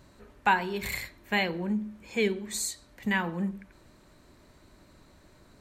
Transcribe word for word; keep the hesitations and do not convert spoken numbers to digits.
baich, fewn, huws, pnawn.